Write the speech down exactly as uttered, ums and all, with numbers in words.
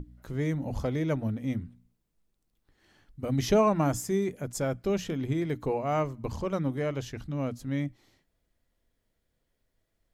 עוקבים או חלילה מונעים. במישור המעשי, הצעתו של היא לקוראיו בכל הנוגע לשכנוע עצמי